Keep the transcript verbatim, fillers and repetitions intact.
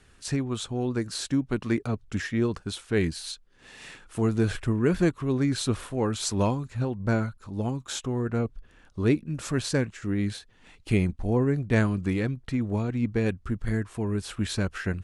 he was holding stupidly up to shield his face. For this terrific release of force long held back, long stored up, latent for centuries, came pouring down the empty wadi bed prepared for its reception.